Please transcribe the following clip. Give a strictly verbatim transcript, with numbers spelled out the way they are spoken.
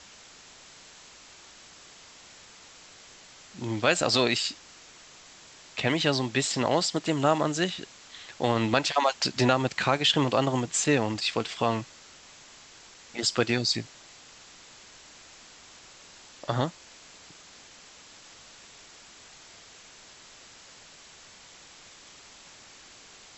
Ich weiß, also ich kenne mich ja so ein bisschen aus mit dem Namen an sich. Und manche haben halt den Namen mit K geschrieben und andere mit C. Und ich wollte fragen, wie es bei dir aussieht. Aha.